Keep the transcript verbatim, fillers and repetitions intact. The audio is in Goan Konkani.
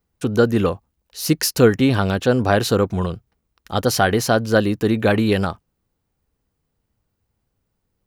सुद्दां दिलो, सिक्स थर्टी हांगाच्यान भायर सरप म्हुणून. आतां साडे सात जालीं तरी गाडी येना.